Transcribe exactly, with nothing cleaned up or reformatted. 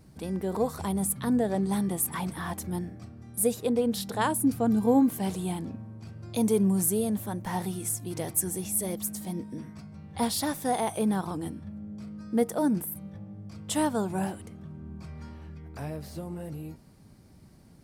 den Geruch eines anderen Landes einatmen, sich in den Straßen von Rom verlieren, in den Museen von Paris wieder zu sich selbst finden. Erschaffe Erinnerungen. Mit uns. Travel Road. I have so many